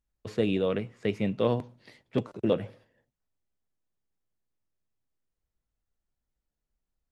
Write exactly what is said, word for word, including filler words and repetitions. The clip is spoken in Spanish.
seguidores, seiscientos suscriptores.